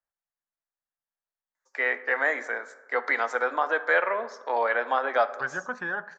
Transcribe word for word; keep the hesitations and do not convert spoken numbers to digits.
¿Qué, qué me dices? ¿Qué opinas? ¿Eres más de perros o eres más de Pues yo gatos? considero que